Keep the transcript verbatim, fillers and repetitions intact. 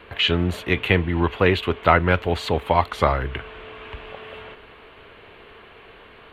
reactions, it can be replaced with dimethyl sulfoxide.